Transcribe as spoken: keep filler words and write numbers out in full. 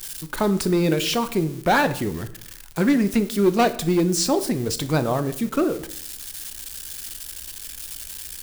You come to me in a shocking bad humour. I really think you would like to be insulting Mister Glenarm if you could.